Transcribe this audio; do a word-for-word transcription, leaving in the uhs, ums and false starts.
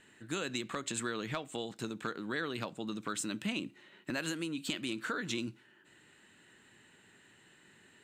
good, the approach is rarely helpful to the per- rarely helpful to the person in pain. And that doesn't mean you can't be encouraging,